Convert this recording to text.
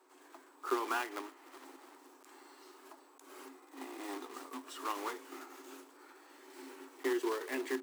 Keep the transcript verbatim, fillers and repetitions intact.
Cro-Magnon. And, oops, wrong way. Here's where it entered.